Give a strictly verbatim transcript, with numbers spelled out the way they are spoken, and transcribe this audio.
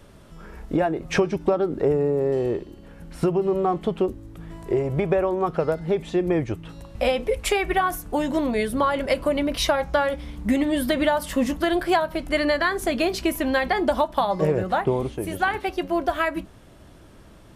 Yani çocukların e, zıbınından tutun e, biberonuna kadar hepsi mevcut. E, bütçeye biraz uygun muyuz? Malum ekonomik şartlar günümüzde biraz çocukların kıyafetleri nedense genç kesimlerden daha pahalı evet, oluyorlar. Doğru söylüyorsunuz. Sizler peki burada her bir